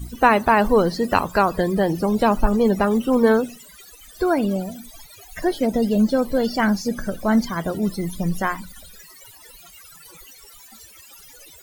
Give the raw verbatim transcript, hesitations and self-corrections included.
拜拜或者是祷告等等宗教方面的帮助呢？对耶，科学的研究对象是可观察的物质存在。